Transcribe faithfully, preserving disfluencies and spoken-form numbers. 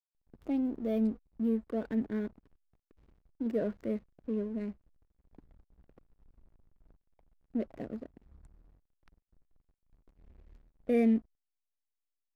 then then you've got an app. You get off this field there. Wait, that was it. Um